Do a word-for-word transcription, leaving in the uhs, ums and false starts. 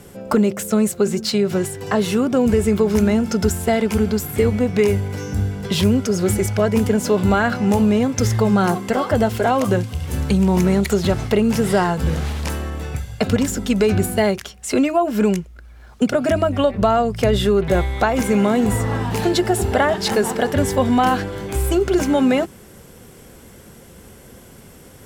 Conexões positivas ajudam o desenvolvimento do cérebro do seu bebê. Juntos vocês podem transformar momentos como a troca da fralda em momentos de aprendizado. É por isso que BabySec se uniu ao Vroom, um programa global que ajuda pais e mães com dicas práticas para transformar simples momentos